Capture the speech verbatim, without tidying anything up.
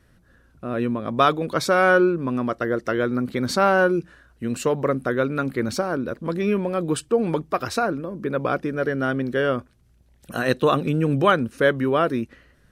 Uh, yung mga bagong kasal, mga matagal-tagal ng kinasal, yung sobrang tagal ng kinasal, at maging yung mga gustong magpakasal, no? Binabati na rin namin kayo. Uh, ito ang inyong buwan, February.